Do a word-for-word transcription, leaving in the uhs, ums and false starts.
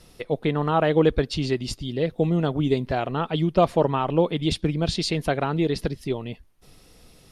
o che non ha regole precise di stile, come una guida interna, aiuta a formarlo e di esprimersi senza grandi restrizioni.